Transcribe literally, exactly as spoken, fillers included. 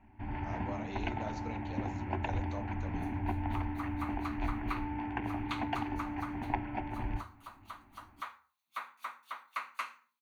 Agora ele, das branquelas, as branquelas é top também.